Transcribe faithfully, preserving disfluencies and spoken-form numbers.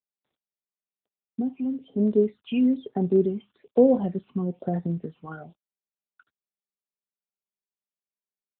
Muslims, Hindus, Jews, and Buddhists all have a small presence as well.